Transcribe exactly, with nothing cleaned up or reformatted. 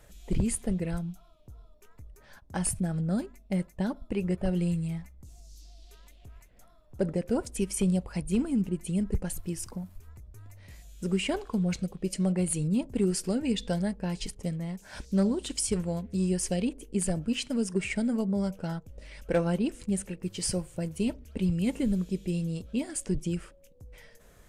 триста грамм. Основной этап приготовления. Подготовьте все необходимые ингредиенты по списку. Сгущенку можно купить в магазине при условии, что она качественная, но лучше всего ее сварить из обычного сгущенного молока, проварив несколько часов в воде при медленном кипении и остудив.